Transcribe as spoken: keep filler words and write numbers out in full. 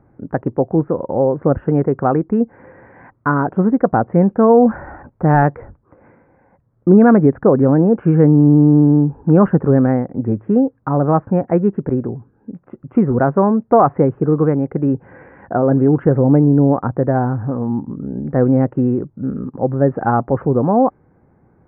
taký pokus o zlepšenie tej kvality. A čo sa týka pacientov, tak my nemáme detské oddelenie, čiže neošetrujeme deti, ale vlastne aj deti prídu. Či s úrazom, to asi aj chirurgovia niekedy len vylúčia zlomeninu a teda dajú nejaký obväz a pošlú domov.